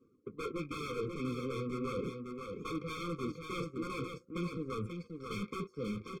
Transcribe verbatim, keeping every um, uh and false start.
But what we do is things are on the way. Sometimes it's just little pieces of pieces of